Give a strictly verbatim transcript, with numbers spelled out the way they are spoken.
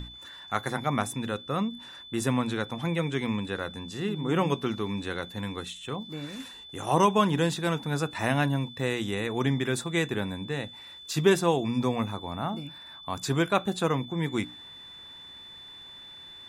아까 잠깐 말씀드렸던 미세먼지 같은 환경적인 문제라든지 뭐 이런 것들도 문제가 되는 것이죠. 네. 여러 번 이런 시간을 통해서 다양한 형태의 올인비를 소개해드렸는데 집에서 운동을 하거나 네. 어, 집을 카페처럼 꾸미고 있